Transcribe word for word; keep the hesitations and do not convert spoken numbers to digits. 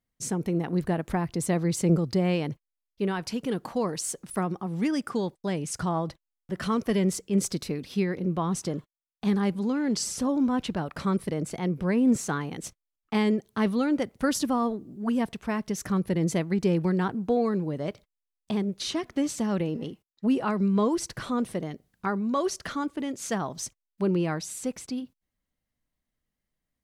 something that we've got to practice every single day. And, you know, I've taken a course from a really cool place called the Confidence Institute here in Boston. And I've learned so much about confidence and brain science. And I've learned that, first of all, we have to practice confidence every day. We're not born with it. And check this out, Amy. We are most confident, our most confident selves when we are sixty,